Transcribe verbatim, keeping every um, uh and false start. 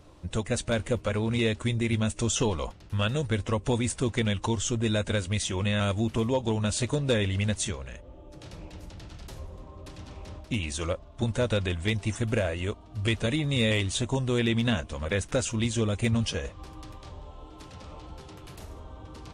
Casper Capparoni è quindi rimasto solo, ma non per troppo visto che nel corso della trasmissione ha avuto luogo una seconda eliminazione. Isola, puntata del venti febbraio, Bettarini è il secondo eliminato ma resta sull'isola che non c'è.